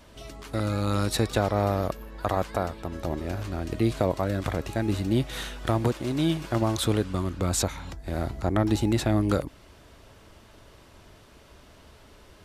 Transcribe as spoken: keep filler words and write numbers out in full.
uh, secara rata teman-teman ya. Nah jadi kalau kalian perhatikan di sini rambutnya ini emang sulit banget basah ya, karena di sini saya nggak